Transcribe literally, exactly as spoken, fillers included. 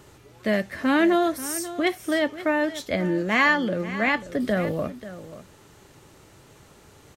The colonel swiftly approached and loudly rapped the door.